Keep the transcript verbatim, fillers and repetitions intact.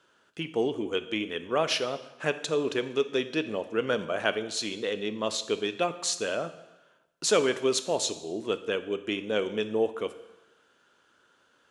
People who had been in Russia had told him that they did not remember having seen any Muscovy ducks there, so it was possible that there would be no Minorca.